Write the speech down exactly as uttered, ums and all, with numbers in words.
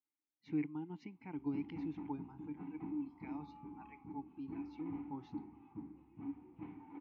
Su hermano se encargó de que sus poemas fueran republicados en una recopilación póstuma.